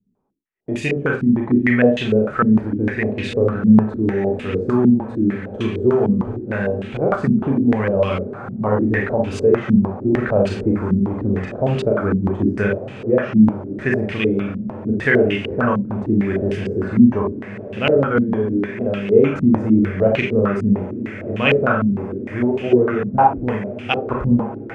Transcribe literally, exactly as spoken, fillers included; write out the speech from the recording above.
It's interesting because you mentioned that phrase, which I think is fundamental for us all to, to absorb, and perhaps include more in our, our everyday conversation with all the kinds of people we come into contact with, which is that we actually physically, materially cannot continue with business as usual. And I remember, you know, in the eighties even recognizing in my family that we were already at that point, at the point